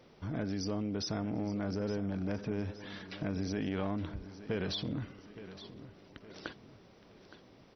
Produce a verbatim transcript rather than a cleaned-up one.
عزیزان به سمع و نظر ملت عزیز ایران برسونن.